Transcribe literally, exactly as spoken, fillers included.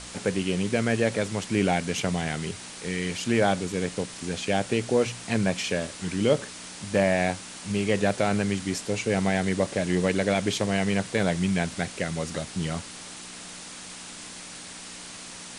pedig én ide megyek, ez most Lillard és a Miami. És Lillard azért egy top tízes játékos, ennek se örülök, de még egyáltalán nem is biztos, hogy a Miamiba kerül, vagy legalábbis a Miaminak tényleg mindent meg kell mozgatnia.